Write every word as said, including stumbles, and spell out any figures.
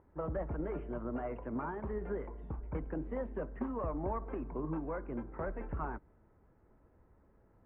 The definition of the mastermind is this. It consists of two or more people who work in perfect harmony.